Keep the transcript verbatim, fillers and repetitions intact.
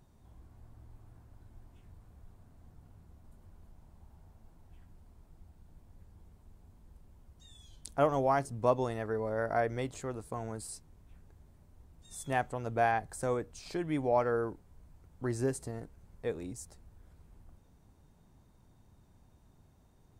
I don't know why it's bubbling everywhere. I made sure the phone was snapped on the back, so it should be water resistant at least.